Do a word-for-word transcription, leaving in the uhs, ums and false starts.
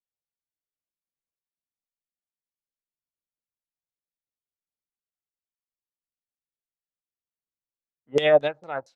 Yeah, that's what I